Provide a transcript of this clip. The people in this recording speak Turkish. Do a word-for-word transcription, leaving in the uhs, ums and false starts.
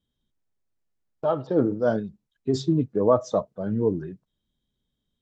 Tabii tabii ben kesinlikle WhatsApp'tan yollayıp